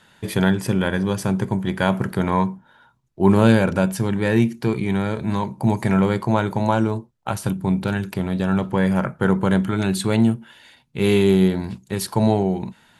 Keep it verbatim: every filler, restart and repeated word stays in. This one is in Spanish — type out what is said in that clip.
La adicción al celular es bastante complicada porque uno, uno de verdad se vuelve adicto y uno no, como que no lo ve como algo malo hasta el punto en el que uno ya no lo puede dejar. Pero por ejemplo en el sueño eh, es como